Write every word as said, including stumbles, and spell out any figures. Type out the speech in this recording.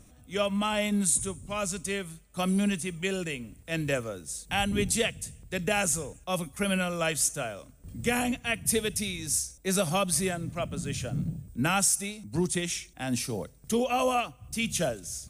your minds to positive community building endeavors and reject the dazzle of a criminal lifestyle. Gang activities is a Hobbesian proposition, nasty, brutish, and short. To our teachers,